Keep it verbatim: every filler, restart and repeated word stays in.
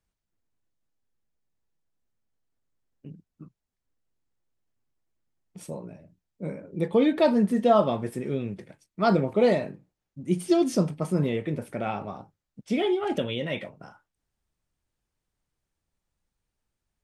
そうね。うん。で、こういうカードについては、まあ別に、うんって感じ。まあでもこれ、一次オーディション突破するのには役に立つから、まあ、一概に言われても言えないかもな。